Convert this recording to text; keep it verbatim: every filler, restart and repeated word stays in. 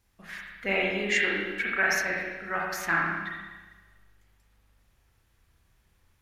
of their usual progressive rock sound.